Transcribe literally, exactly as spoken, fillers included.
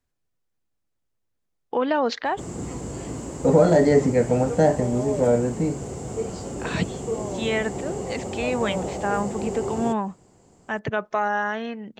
Hola, Oscar. Hola Jessica, ¿cómo estás? Tiempo sin saber de ti. Ay, cierto. Es que, bueno, estaba un poquito como atrapada en,